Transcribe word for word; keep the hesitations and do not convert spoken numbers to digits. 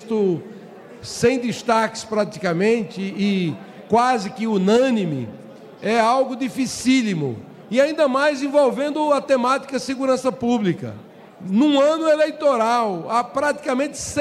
sem destaques praticamente e quase que unânime, é algo dificílimo, e ainda mais envolvendo a temática segurança pública. Num ano eleitoral, há praticamente